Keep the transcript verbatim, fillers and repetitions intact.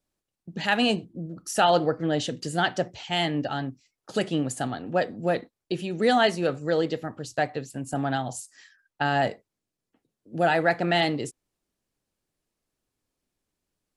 having a solid working relationship does not depend on clicking with someone. What, what, if you realize you have really different perspectives than someone else, uh, what I recommend is